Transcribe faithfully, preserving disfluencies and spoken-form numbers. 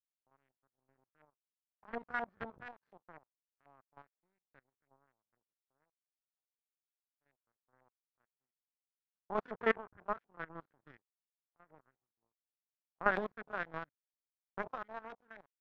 What's your favorite production I used to be? I don't know. I hope you play, man.